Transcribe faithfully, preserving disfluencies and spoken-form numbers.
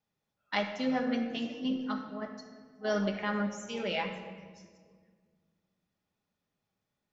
I too have been thinking of what will become of Celia.